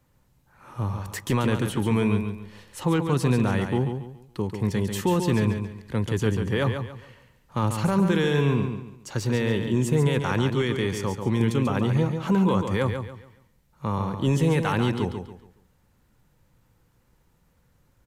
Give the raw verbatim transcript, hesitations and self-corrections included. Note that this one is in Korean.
아, 듣기만 해도 조금은 서글퍼지는 나이고 또 굉장히 추워지는 그런 계절인데요. 아, 사람들은 자신의 인생의 난이도에 대해서 고민을 좀 많이 해, 하는 것 같아요. 아, 인생의 난이도,